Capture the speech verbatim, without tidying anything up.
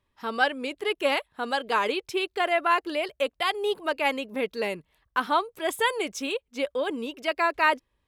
हमर मित्रकेँ हमर गाड़ी ठीक करयबाक लेल एकटा नीक मैकेनिक भेटलनि आ हम प्रसन्न छी जे ओ नीक जकाँ काज